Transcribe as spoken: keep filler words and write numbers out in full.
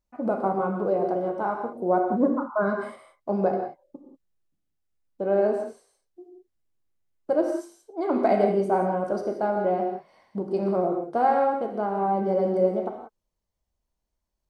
aku bakal mabuk ya, ternyata aku kuat sama ombak. Terus terus nyampe deh di sana, terus kita udah booking hotel, kita jalan-jalannya pakai